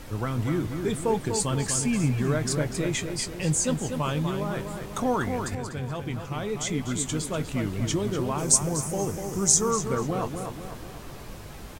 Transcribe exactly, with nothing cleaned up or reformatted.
around you. They focus on exceeding your expectations and simplifying your life. Corient has been helping high achievers just like you enjoy their lives more fully, preserve their wealth,